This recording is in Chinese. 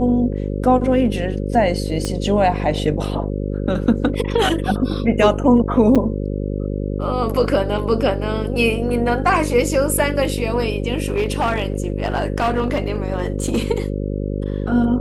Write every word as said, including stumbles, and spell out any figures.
高中一直在学习之外还学不好，比较痛苦。呃，不可能，不可能！你你能大学修三个学位已经属于超人级别了，高中肯定没问题。嗯。